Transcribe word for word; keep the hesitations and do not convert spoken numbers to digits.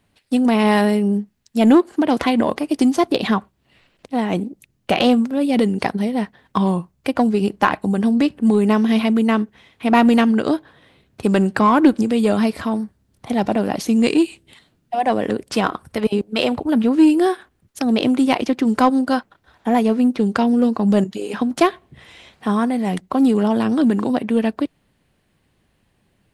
Nhưng mà nhà nước bắt đầu thay đổi các cái chính sách dạy học. Thế là cả em với gia đình cảm thấy là ồ, cái công việc hiện tại của mình không biết mười năm hay hai mươi năm hay ba mươi năm nữa thì mình có được như bây giờ hay không. Thế là bắt đầu lại suy nghĩ, bắt đầu lại lựa chọn. Tại vì mẹ em cũng làm giáo viên á, xong rồi mẹ em đi dạy cho trường công cơ, đó là giáo viên trường công luôn, còn mình thì không chắc. Đó nên là có nhiều lo lắng rồi mình cũng phải đưa ra quyết